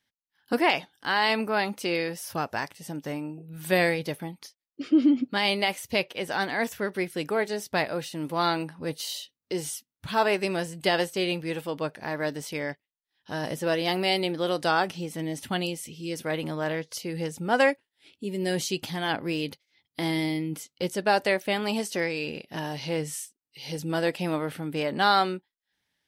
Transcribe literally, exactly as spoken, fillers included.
Okay, I'm going to swap back to something very different. My next pick is On Earth We're Briefly Gorgeous by Ocean Vuong, which is probably the most devastating, beautiful book I read this year. Uh, it's about a young man named Little Dog. He's in his twenties. He is writing a letter to his mother, even though she cannot read. And it's about their family history. Uh, his his mother came over from Vietnam.